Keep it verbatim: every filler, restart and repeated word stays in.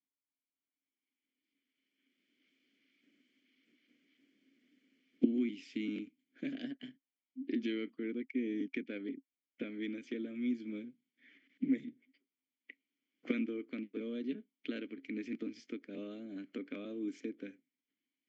Uy, sí. Yo me acuerdo que, que también, también hacía la misma. Me- cuando, cuando vaya, claro, porque en ese entonces tocaba, tocaba buceta.